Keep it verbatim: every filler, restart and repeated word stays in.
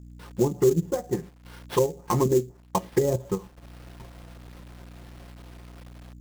one thirty-second. So I'm going to make a faster